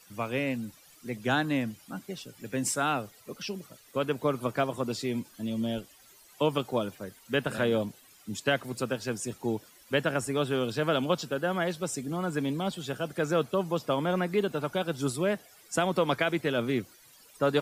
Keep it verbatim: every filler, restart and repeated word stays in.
ורן, לגנם, מה הקשר? לבן סער, לא קשור בכלל. קודם כל, כבר כמה חודשים, אני אומר, overqualified, בטח היום, עם שתי הקבוצות איך שהם שיחקו, בטח הסגנון של באר שבע, למרות שאתה יודע מה, יש בסגנון הזה מין משהו שאחד כזה עוד טוב בו, שאתה אומר נגיד, אתה תוקח את ז'וזווה, שם אותו מכבי תל אביב.